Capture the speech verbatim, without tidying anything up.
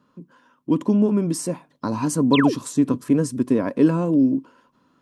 وتكون مؤمن بالسحر، على حسب برضو شخصيتك. في ناس بتعقلها